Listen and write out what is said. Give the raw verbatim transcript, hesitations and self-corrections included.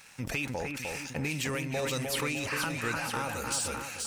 people and injuring more than three hundred others.